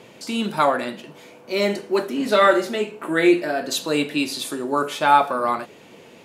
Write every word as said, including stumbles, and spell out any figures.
steam-powered engine. And what these are, these make great uh, display pieces for your workshop or on a